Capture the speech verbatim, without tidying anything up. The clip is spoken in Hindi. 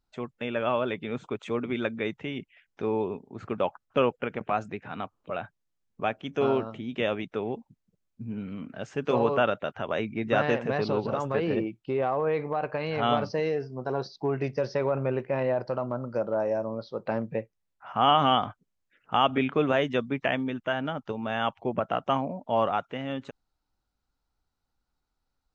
चोट नहीं लगा होगा, लेकिन उसको चोट भी लग गई थी। तो उसको डॉक्टर डॉक्टर के पास दिखाना पड़ा। बाकी तो हाँ। ठीक है अभी तो वो। हम्म, ऐसे तो होता तो रहता था भाई, गिर जाते मैं थे मैं तो सोच लोग रहा हूँ हंसते थे। भाई कि आओ एक बार कहीं, एक बार हाँ से मतलब स्कूल टीचर से एक बार मिल के आए यार, थोड़ा मन कर रहा है यार उस टाइम पे। हाँ हाँ। हाँ बिल्कुल भाई, जब भी टाइम मिलता है ना तो मैं आपको बताता हूँ और आते हैं।